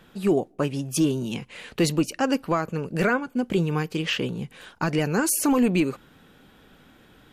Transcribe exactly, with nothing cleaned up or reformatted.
ее поведение. То есть быть адекватным, грамотно принимать решения. А для нас, самолюбивых,